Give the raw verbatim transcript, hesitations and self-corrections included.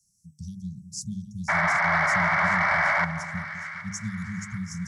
have a small presence on some of the other platforms, but it's not a huge presence